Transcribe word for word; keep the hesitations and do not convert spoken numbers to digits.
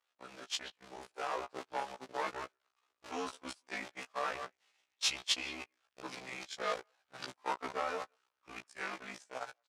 When the ship moved out upon the water, those who stayed behind, Chi-Chi, Polynesia, and the crocodile, grew terribly sad.